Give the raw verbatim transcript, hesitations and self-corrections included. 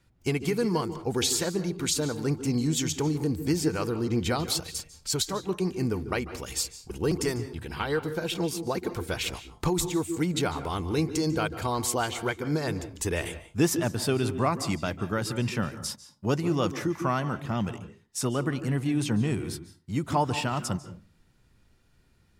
In a given month, over seventy percent of LinkedIn users don't even visit other leading job sites. So start looking in the right place. With LinkedIn, you can hire professionals like a professional. Post your free job on linkedin dot com slash recommend today. This episode is brought to you by Progressive Insurance. Whether you love true crime or comedy, celebrity interviews or news, you call the shots on...